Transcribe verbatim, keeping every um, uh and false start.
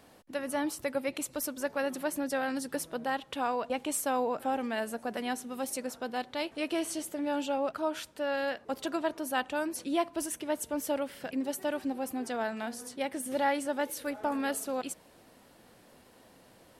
Dowiedziałam się tego, w jaki sposób zakładać własną działalność gospodarczą, jakie są formy zakładania osobowości gospodarczej, jakie się z tym wiążą koszty, od czego warto zacząć i jak pozyskiwać sponsorów, inwestorów na własną działalność, jak zrealizować swój pomysł.